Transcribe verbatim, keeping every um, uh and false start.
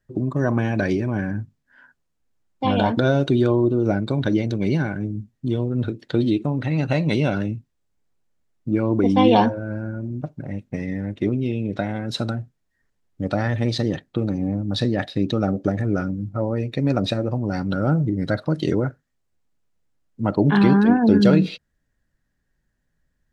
cũng có drama đầy á mà Sao mà đợt vậy? đó tôi vô tôi làm có một thời gian tôi nghỉ rồi, vô thử, thử việc có một tháng hai tháng nghỉ rồi, vô Tại sao bị vậy? uh, bắt nạt nè, kiểu như người ta sao ta, người ta hay sai vặt tôi nè, mà sai vặt thì tôi làm một lần hai lần thôi, cái mấy lần sau tôi không làm nữa vì người ta khó chịu á, mà cũng kiểu từ, từ chối. À,